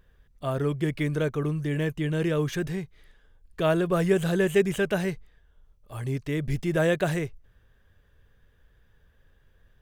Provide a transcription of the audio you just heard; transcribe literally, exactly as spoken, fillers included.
आरोग्य केंद्राकडून देण्यात येणारी औषधे कालबाह्य झाल्याचे दिसत आहे आणि ते भीतीदायक आहे.